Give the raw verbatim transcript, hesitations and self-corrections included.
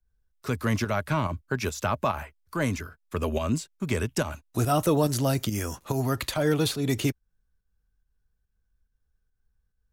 Click Grainger dot com or just stop by. Grainger, for the ones who get it done. Without the ones like you, who work tirelessly to keep